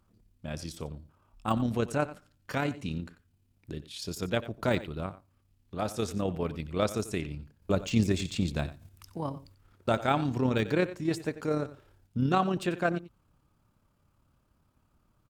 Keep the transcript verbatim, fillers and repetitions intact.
mi-a zis omul. Am învățat kiting, deci să se dea cu kite-ul, da? Lasă snowboarding, lasă sailing, la cincizeci și cinci de ani. Wow. Dacă am vreun regret, este că n-am încercat nici